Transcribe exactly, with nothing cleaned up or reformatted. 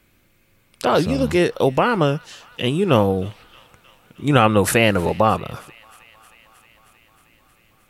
Oh, so. You look at Obama, and you know, you know, I'm no fan of Obama.